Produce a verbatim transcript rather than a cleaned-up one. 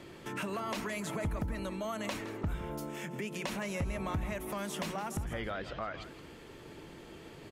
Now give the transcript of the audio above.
Alarm rings, wake up in the morning. Biggie playing in my headphones from last. Hey guys, alright.